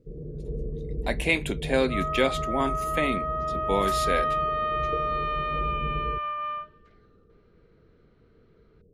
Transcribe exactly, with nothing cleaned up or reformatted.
"I came to tell you just one thing," the boy said.